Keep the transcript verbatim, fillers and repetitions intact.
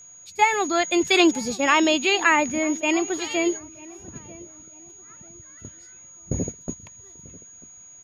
Stand will do it in sitting position. I'm A J. I did in standing position.